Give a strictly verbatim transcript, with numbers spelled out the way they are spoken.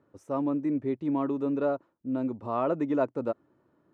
ಹೊಸಾ ಮಂದಿನ್ ಭೇಟಿ ಮಾಡೂದಂದ್ರ ನಂಗ್ ಭಾಳ ದಿಗಿಲಾಗ್ತದ.